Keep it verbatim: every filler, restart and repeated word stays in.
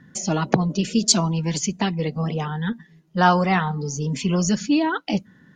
presso la Pontificia Università Gregoriana, laureandosi in filosofia e